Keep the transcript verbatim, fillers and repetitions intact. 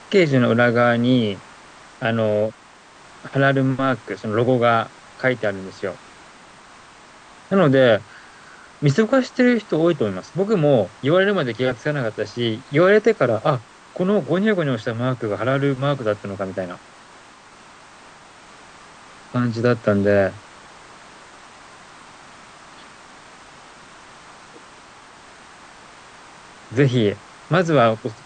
ケージの裏側に、あの、ハラルマーク、そのロゴが書いてあるんですよ。なので、見過ごしてる人多いと思います。僕も言われるまで気がつかなかったし、言われてから、あ、このゴニョゴニョしたマークがハラルマークだったのかみたいな感じだったんで、ぜひ、まずは